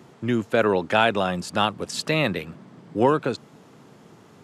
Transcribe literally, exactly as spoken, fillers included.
New federal guidelines notwithstanding, work